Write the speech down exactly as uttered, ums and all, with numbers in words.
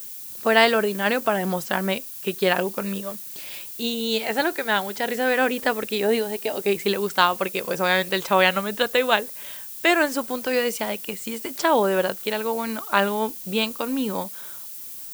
fuera del ordinario para demostrarme que quiere algo conmigo. Y eso es lo que me da mucha risa ver ahorita, porque yo digo de que, ok, sí le gustaba, porque pues obviamente el chavo ya no me trata igual. Pero en su punto yo decía de que si este chavo de verdad quiere algo bueno, algo bien conmigo,